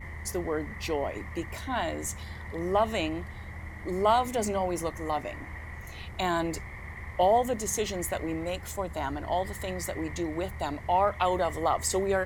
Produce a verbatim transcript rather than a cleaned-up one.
the word joy, because loving, love doesn't always look loving. And all the decisions that we make for them and all the things that we do with them are out of love. So we are